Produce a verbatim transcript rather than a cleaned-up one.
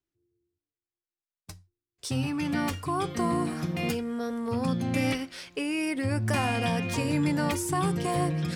君のこと見守っているから君の叫び